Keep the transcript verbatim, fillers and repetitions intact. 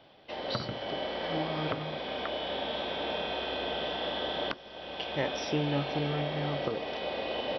Can't see nothing right now, but